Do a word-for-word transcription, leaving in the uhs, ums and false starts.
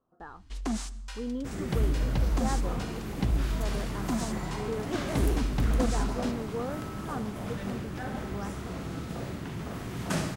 Bell. We need to wait together to keep each other at home spiritually, so that when the word comes, it can become a blessing.